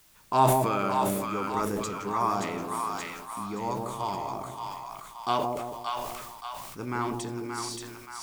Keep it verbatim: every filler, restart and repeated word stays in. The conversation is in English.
Offer your brother to drive your car up the mountain.